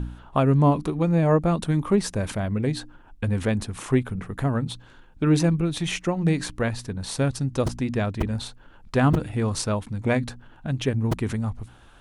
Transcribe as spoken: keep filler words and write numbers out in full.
I remarked that when they are about to increase their families, an event of frequent recurrence, the resemblance is strongly expressed in a certain dusty dowdiness, down-at-heel self-neglect, and general giving up of.